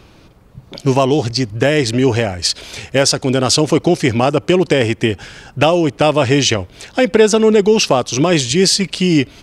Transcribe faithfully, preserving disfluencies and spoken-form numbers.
no valor de dez mil reais. Essa condenação foi confirmada pelo T R T da oitava Região. A empresa não negou os fatos, mas disse que